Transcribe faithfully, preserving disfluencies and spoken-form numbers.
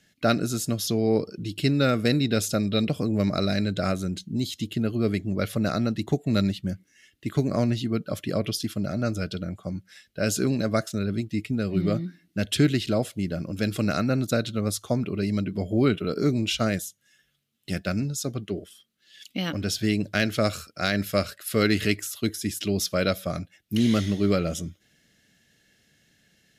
Dann ist es noch so, die Kinder, wenn die das dann, dann doch irgendwann mal alleine da sind, nicht die Kinder rüberwinken, weil von der anderen, die gucken dann nicht mehr. Die gucken auch nicht über auf die Autos, die von der anderen Seite dann kommen. Da ist irgendein Erwachsener, der winkt die Kinder rüber. Mhm. Natürlich laufen die dann. Und wenn von der anderen Seite da was kommt oder jemand überholt oder irgendein Scheiß, ja, dann ist aber doof. Ja. Und deswegen einfach, einfach völlig rücksichtslos weiterfahren. Niemanden rüberlassen.